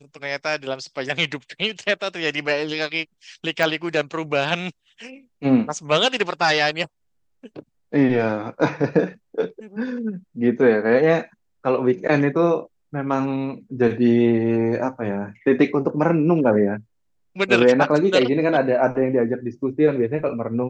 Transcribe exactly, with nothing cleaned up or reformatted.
ternyata dalam sepanjang hidupnya ternyata terjadi banyak lika- lika-liku dan perubahan. Hmm, Pas banget ini pertanyaannya. iya. Gitu ya. Kayaknya kalau weekend itu memang jadi apa ya? Titik untuk merenung kali ya. Bener Lebih enak Kak, lagi bener. kayak gini kan ada ada yang diajak diskusi kan biasanya kalau merenung